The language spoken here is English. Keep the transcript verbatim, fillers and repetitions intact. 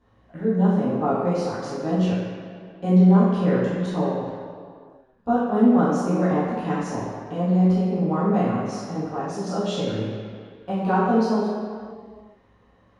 I heard nothing about Greystock's adventure, and did not care to be told. But when once they were at the castle, and had taken warm baths and glasses of sherry, and got themselves